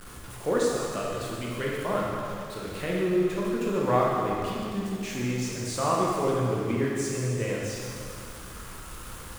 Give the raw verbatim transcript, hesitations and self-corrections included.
Of course they thought this would be great fun, so the kangaroo took her to the rock where they peeked into the trees and saw before them the weird scene and dance.